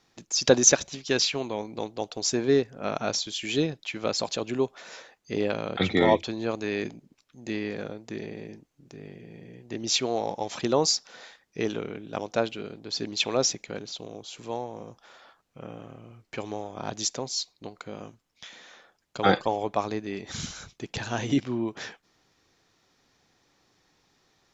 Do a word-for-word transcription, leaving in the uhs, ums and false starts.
si tu as des certifications dans, dans- dans ton C V à, à ce sujet, tu vas sortir du lot et euh, tu Ok, pourras oui. obtenir des, des, euh, des, des- des missions en, en freelance. Et le- l'avantage de, de ces missions-là, c'est qu'elles sont souvent euh, euh, purement à distance. Donc, euh, quand, Ouais. quand on reparlait des, des Caraïbes ou,